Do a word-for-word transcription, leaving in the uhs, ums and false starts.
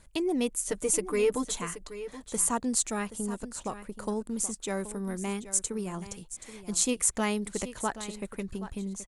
In the midst of this agreeable chat, the sudden striking of a clock recalled Missus Joe from romance to reality, and she exclaimed with a clutch at her crimping pins,